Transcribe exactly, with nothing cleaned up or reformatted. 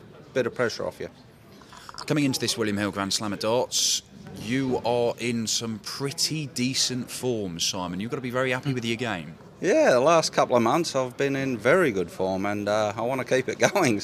bit of pressure off you. Coming into this William Hill Grand Slam at darts, you are in some pretty decent form, Simon. You've got to be very happy with your game. Yeah, the last couple of months I've been in very good form, and uh, I want to keep it going.